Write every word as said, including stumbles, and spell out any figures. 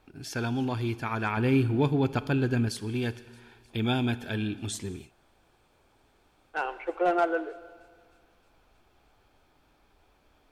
سلام الله تعالى عليه، وهو تقلد مسؤولية إمامة المسلمين. نعم، شكرا على